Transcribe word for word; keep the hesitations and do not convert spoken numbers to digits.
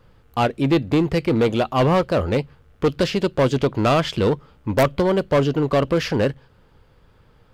আর ঈদের দিন থেকে মেঘলা আবহাওয়ার কারণে প্রত্যাশিত পর্যটক না আসলেও বর্তমানে পর্যটন কর্পোরেশনের